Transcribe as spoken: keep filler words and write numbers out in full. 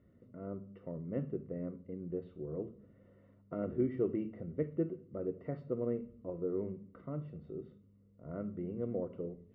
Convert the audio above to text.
and tormented them in this world, and who shall be convicted by the testimony of their own consciences, and being immortal